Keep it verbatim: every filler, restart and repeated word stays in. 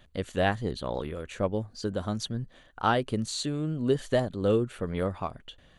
"If that is all your trouble," said the huntsman, "I can soon lift that load from your heart."